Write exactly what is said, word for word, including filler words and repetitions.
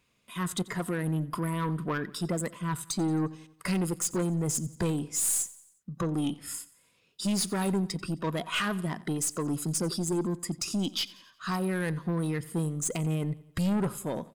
have to cover any groundwork. He doesn't have to kind of explain this base belief. He's writing to people that have that base belief, and so he's able to teach higher and holier things and in beautiful